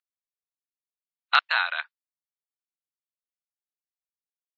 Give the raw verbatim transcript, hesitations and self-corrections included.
A tara.